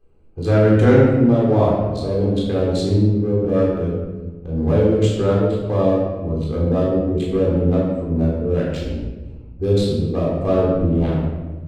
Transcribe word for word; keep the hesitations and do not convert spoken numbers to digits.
As I returned from my walk, the southern sky seemed to grow darker, and whiter stratus cloud was undoubtedly spreading up from that direction. This is about five p m